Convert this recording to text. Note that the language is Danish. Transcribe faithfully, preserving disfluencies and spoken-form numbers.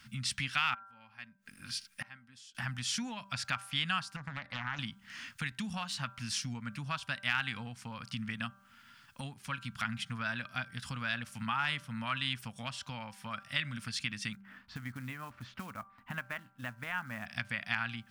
en spiral, hvor han, han, blev, han blev sur og skabte fjender, i stedet for at være ærlig. Fordi du også har blevet sur, men du har også været ærlig over for dine venner. Og folk i branchen, du var ærlig, jeg tror du var ærlig for mig, for Molly, for Rosgaard, for alle mulige forskellige ting. Så vi kunne nemmere forstå dig. Han har valgt, lad være med at være ærlig.